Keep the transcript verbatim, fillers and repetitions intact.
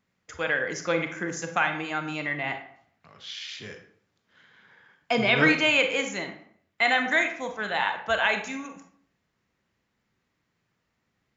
Twitter is going to crucify me on the internet. Oh, shit. And every day it isn't. And I'm grateful for that. But I do...